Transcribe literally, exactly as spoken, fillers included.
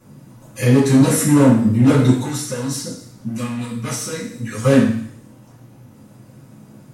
Elle est un affluent du lac de Constance dans le bassin du Rhin.